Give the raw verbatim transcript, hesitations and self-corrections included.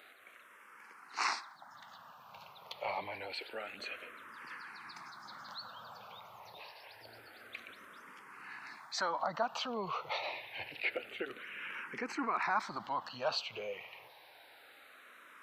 Ah, my nose, it runs. So I got through, I got through, I got through about half of the book yesterday.